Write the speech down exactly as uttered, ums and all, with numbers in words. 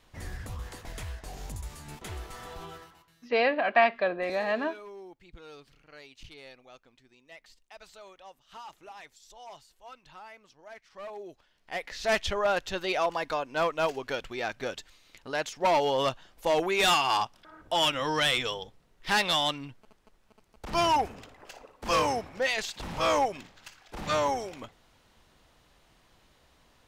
शेर अटैक कर देगा, है ना? Hello people of Rage here and welcome to the next episode of Half-Life Source Fun Times Retro etc to the oh my god no no we're good we are good let's roll for we are on a rail. Hang on. Boom boom missed boom boom.